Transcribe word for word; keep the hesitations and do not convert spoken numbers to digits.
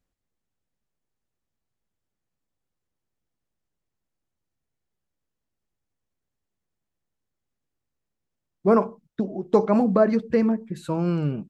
Bueno, tu- tocamos varios temas que son